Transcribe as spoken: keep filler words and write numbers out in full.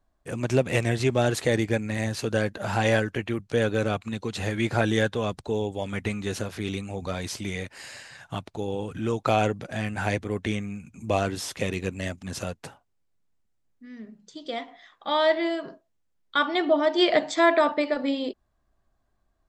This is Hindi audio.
मतलब एनर्जी बार्स कैरी करने हैं, सो दैट हाई अल्टीट्यूड पे अगर आपने कुछ हैवी खा लिया तो आपको वॉमिटिंग जैसा फीलिंग होगा, इसलिए आपको low carb and high protein bars carry करने हैं अपने साथ। हम्म, ठीक है। और आपने बहुत ही अच्छा टॉपिक अभी